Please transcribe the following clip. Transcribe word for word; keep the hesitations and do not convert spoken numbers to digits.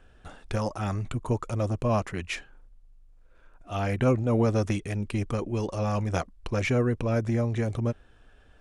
Tell Anne to cook another partridge." "I don't know whether the innkeeper will allow me that pleasure," replied the young gentleman.